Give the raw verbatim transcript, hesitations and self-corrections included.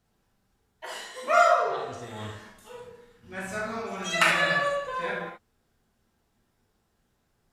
Ma ça comment on